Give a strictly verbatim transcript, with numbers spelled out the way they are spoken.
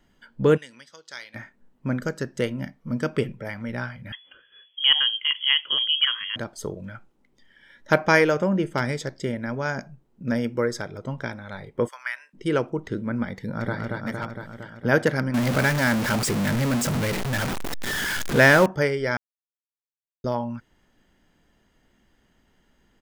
เบอร์หนึ่งไม่เข้าใจนะมันก็จะเจ๊งอ่ะมันก็เปลี่ยนแปลงไม่ได้นะระดับสูงนะถัดไปเราต้อง define ให้ชัดเจนนะว่าในบริษัทเราต้องการอะไร performance ที่เราพูดถึงมันหมายถึงอะไรนะครับแล้วจะทำยังไงให้พนักงานทำสิ่งนั้นให้มันสำเร็จนะครับแล้วพยายามลอง